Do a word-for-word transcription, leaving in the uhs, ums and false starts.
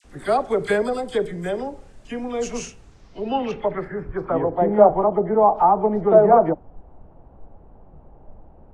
που επέμεναν και επιμένουν και ήμουν ίσως ο μόνος που απευθύνθηκε στα ευρωπαϊκά. Αφορά τον κύριο Άδωνη Γεωργιάδη.